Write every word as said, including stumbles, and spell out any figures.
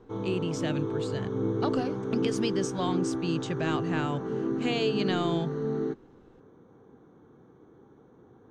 eighty-seven percent. Okay. It gives me this long speech about how, hey, you know,